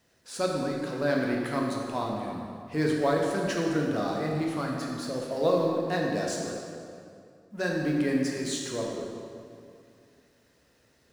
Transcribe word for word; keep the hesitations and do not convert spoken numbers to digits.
Suddenly calamity comes upon him. His wife and children die, and he finds himself alone and desolate. Then begins his struggle.